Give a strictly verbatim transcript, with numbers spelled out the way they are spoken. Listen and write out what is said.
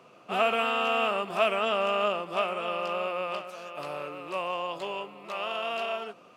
حرام حرام حرام اللهم